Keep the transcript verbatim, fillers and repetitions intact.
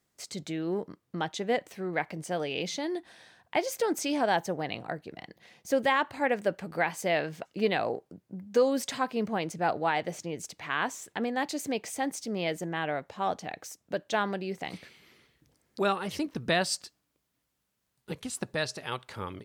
to do much of it through reconciliation, I just don't see how that's a winning argument. So that part of the progressive, you know, those talking points about why this needs to pass, I mean, that just makes sense to me as a matter of politics. But John, what do you think? Well, I think the best, I guess the best outcome